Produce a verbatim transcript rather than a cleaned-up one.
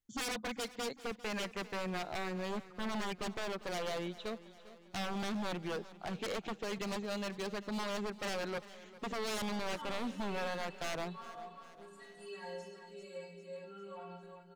solo porque qué, qué pena, qué pena. Ay, no, es cuando me di cuenta de lo que le había dicho, aún más nerviosa. Es que, es que estoy demasiado nerviosa, ¿cómo voy a hacer para verlo? Esa ya no me va a querer mirar a la cara.